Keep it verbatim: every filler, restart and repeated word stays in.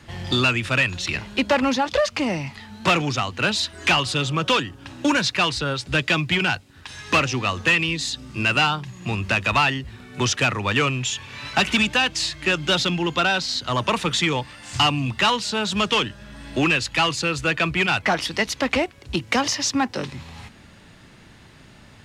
La diferència. I per nosaltres què? Per vosaltres, calces Matoll. Unes calces de campionat. Per jugar al tennis, nedar, muntar a cavall, buscar rovellons... Activitats que desenvoluparàs a la perfecció amb calces Matoll. Unes calces de campionat. Calçotets Paquet i calces Matoll.